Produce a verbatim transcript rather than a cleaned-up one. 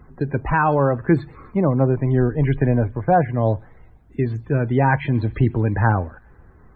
the, the power of, because, you know, another thing you're interested in as a professional is uh, the actions of people in power.